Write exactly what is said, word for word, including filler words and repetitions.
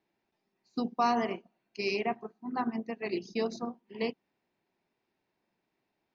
Su padre, que era profundamente religioso, le